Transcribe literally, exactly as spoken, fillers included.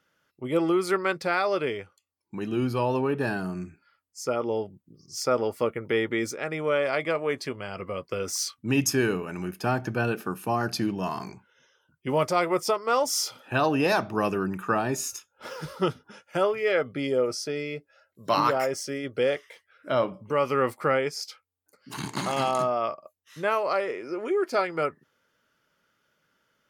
We get loser mentality. We lose all the way down. Settle, settle fucking babies. Anyway, I got way too mad about this. Me too, and we've talked about it for far too long. You want to talk about something else? Hell yeah, brother in Christ. Hell yeah, B O C. Bach. B I C, Bick. Oh. Brother of Christ. uh, now, I we were talking about